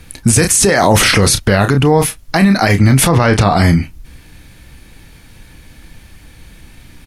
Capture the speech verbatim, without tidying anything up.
setzte er auf Schloss Bergedorf einen eigenen Verwalter ein.